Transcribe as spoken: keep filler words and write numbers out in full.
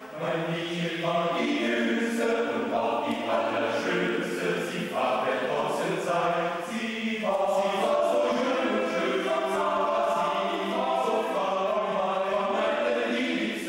Manche war die Jüngste und auch die Allerschönste, sie war verdrossen sein. Sie war, sie war so schön, schön und zart war sie, so Frau, mal von meiner Liebste,